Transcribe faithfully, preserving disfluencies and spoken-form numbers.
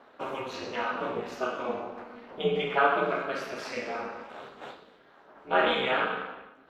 consegnato, mi è stato indicato per questa sera. Maria